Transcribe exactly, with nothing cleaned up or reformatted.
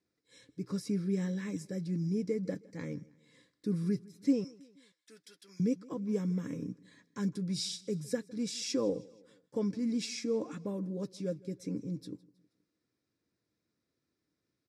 because he realized that you needed that time to rethink, to, to, to make up your mind, and to be sh- exactly sure, completely sure about what you are getting into.